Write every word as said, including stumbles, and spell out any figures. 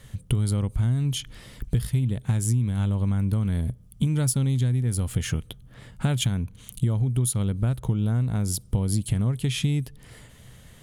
دو هزار و پنج به خیلی عظیم علاقمندان این رسانه جدید اضافه شد. هرچند یاهو دو سال بعد کلاً از بازی کنار کشید